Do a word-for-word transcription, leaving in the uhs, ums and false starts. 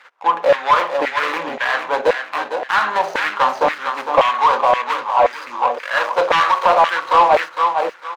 could avoid prevailing bad weather and the unnecessary concerns with cargo and high sea water. As the cargo started to grow,